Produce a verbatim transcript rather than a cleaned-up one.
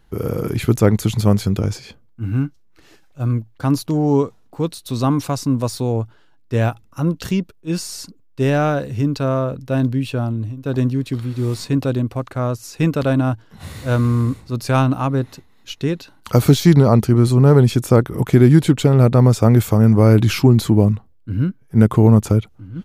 Äh, ich würde sagen zwischen zwanzig und dreißig. Mhm. Ähm, kannst du kurz zusammenfassen, was so der Antrieb ist, der hinter deinen Büchern, hinter den YouTube-Videos, hinter den Podcasts, hinter deiner ähm, sozialen Arbeit steht? Ja, verschiedene Antriebe. So, ne? Wenn ich jetzt sage, okay, der YouTube-Channel hat damals angefangen, weil die Schulen zu waren. Mhm. In der Corona-Zeit. Mhm.